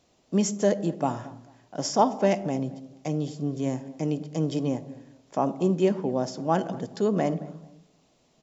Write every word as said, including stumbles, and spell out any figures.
Mister Iqbal, a software manager, engineer, engineer from India who was one of the two men